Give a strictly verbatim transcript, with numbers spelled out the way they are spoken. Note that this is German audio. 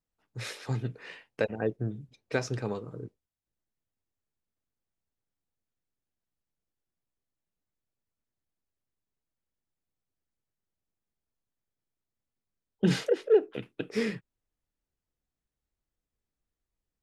von deiner alten Klassenkameradin.